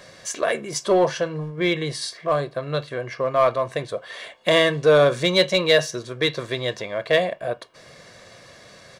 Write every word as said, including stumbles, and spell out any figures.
slight distortion, really slight. I'm not even sure. No, I don't think so. And uh, vignetting, yes, there's a bit of vignetting, okay? At